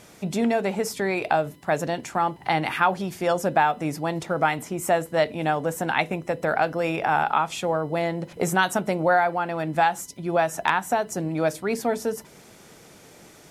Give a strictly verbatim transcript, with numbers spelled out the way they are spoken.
You do know the history of President Trump and how he feels about these wind turbines. He says that, you know, listen, I think that they're ugly. Uh, offshore wind is not something where I want to invest U S assets and U S resources.